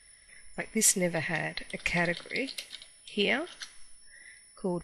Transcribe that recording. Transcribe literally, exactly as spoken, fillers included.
Like this never had a category here called